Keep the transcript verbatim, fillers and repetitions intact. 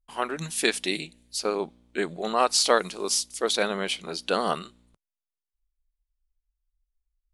one hundred fifty, so it will not start until this first animation is done.